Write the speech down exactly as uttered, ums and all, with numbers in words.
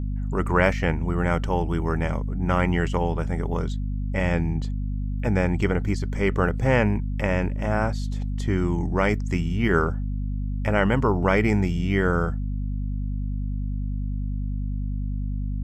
regression. We were now told we were now nine years old, I think it was, and and then given a piece of paper and a pen and asked to write the year. And I remember writing the year